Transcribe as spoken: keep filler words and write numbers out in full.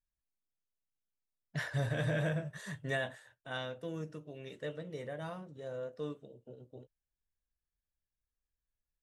Nhà à, tôi tôi cũng nghĩ tới vấn đề đó đó, giờ tôi cũng cũng cũng